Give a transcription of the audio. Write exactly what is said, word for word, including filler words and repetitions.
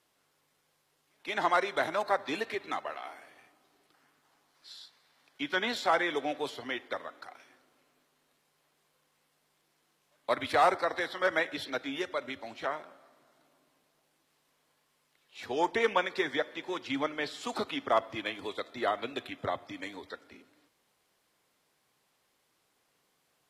कि इन हमारी बहनों का दिल कितना बड़ा है, इतने सारे लोगों को समेट कर रखा है। और विचार करते समय मैं इस नतीजे पर भी पहुंचा, छोटे मन के व्यक्ति को जीवन में सुख की प्राप्ति नहीं हो सकती, आनंद की प्राप्ति नहीं हो सकती।